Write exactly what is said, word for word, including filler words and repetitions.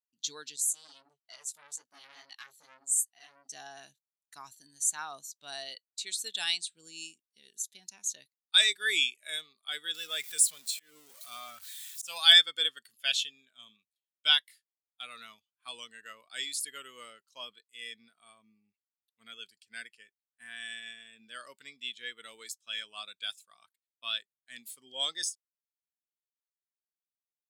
Georgia's scene as far as Atlanta and Athens and uh, goth in the South. But Tears for the Dying's really, it was fantastic. I agree. Um, I really like this one too. Uh, so I have a bit of a confession. Um, back, I don't know how long ago, I used to go to a club in um, when I lived in Connecticut, and their opening D J would always play a lot of death rock. But and for the longest